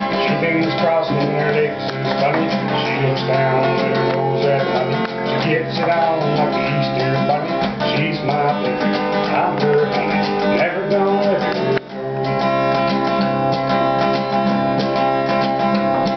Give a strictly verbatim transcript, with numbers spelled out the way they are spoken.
She hangs across and her legs is funny. She looks down with her nose at honey. She gets it on like the Easter bunny. She's my baby, I'm her honey. Never gonna let her go.